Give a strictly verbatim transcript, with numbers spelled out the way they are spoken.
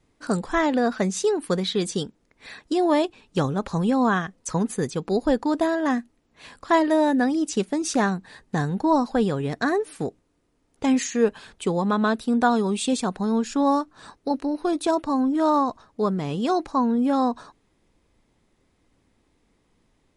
很快乐、很幸福的事情，因为有了朋友啊，从此就不会孤单啦。快乐能一起分享，难过会有人安抚。但是酒窝妈妈听到有一些小朋友说，我不会交朋友，我没有朋友。